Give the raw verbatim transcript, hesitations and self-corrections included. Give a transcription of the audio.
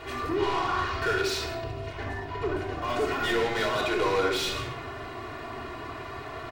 Curtis, you owe me a hundred dollars.